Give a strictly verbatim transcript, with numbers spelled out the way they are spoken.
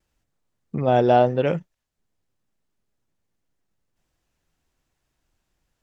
Malandro.